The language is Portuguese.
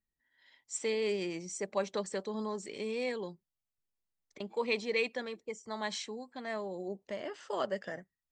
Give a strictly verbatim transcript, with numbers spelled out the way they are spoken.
Você você pode torcer o tornozelo. Tem que correr direito também, porque senão machuca, né, o o pé é foda, cara.